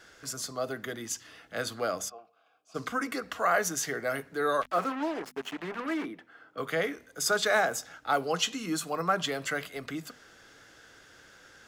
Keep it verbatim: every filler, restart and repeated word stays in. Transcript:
and some other goodies as well. So some pretty good prizes here. Now, there are other rules that you need to read, okay? Such as, I want you to use one of my JamTrack M P three